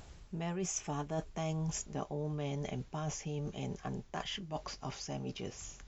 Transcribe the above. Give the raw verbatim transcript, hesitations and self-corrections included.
Mary's father thanks the old man and passes him an untouched box of sandwiches.